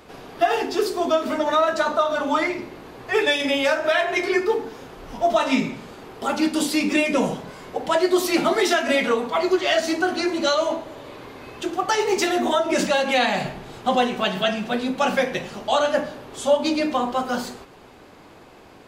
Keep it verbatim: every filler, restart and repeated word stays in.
है जिसको गर्लफ्रेंड बनाना चाहता अगर वही। ए नहीं नहीं यार बैठ निकली तुम। ओ पाजी पाजी तुसी ग्रेट हो, ओ पाजी तुसी हमेशा ग्रेट रहो पाजी, कुछ ऐसी तरकीब निकालो जो पता ही नहीं चले कौन किसका क्या है। हाँ पाजी पाजी पाजी पाजी परफेक्ट है। और अगर सौगी के पापा का